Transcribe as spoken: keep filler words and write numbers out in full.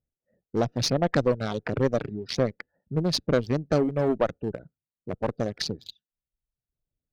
La façana que dóna al carrer de Riu-sec només presenta una obertura, la porta d'accés.